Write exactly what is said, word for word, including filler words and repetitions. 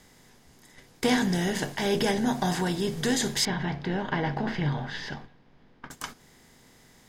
Terre-Neuve a également envoyé deux observateurs à la conférence.